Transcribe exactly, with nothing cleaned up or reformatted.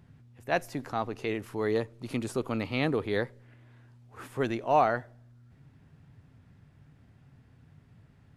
If that's too complicated for you, you can just look on the handle here for the R.